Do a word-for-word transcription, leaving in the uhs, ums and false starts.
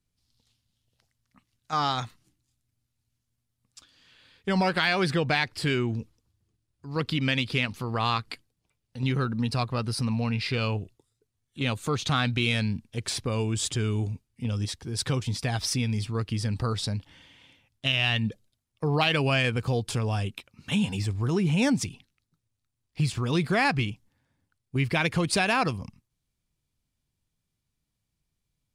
uh, you know, Mark, I always go back to rookie minicamp for Rock, and you heard me talk about this in the morning show. You know, first time being exposed to, you know, these this coaching staff seeing these rookies in person. And right away, the Colts are like, man, he's really handsy. He's really grabby. We've got to coach that out of him.